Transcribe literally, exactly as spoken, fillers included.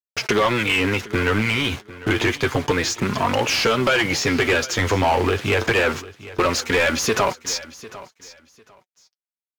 Første gang i nitten null ni uttrykte komponisten Arnold Schönberg sin begeistring for Mahler i et brev, hvor han skrev sitat.